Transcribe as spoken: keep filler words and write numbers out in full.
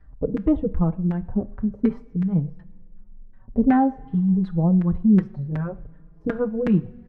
but the better part of my cup consists in this, that as he has won what he has deserved, so have we.